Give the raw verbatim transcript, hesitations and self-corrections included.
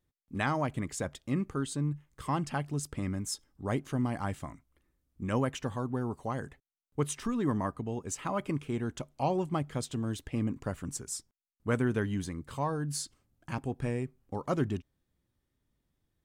Now I can accept in-person, contactless payments right from my iPhone. No extra hardware required. What's truly remarkable is how I can cater to all of my customers' payment preferences, whether they're using cards, Apple Pay, or other digital